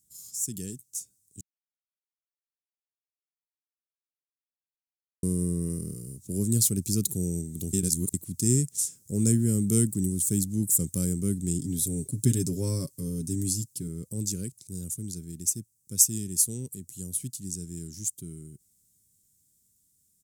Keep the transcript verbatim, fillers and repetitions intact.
Seagate. Euh, pour revenir sur l'épisode qu'on donc écouté, on a eu un bug au niveau de Facebook, enfin pas un bug, mais ils nous ont coupé les droits euh, des musiques euh, en direct. La dernière fois, ils nous avaient laissé passer les sons et puis ensuite, ils les avaient juste euh,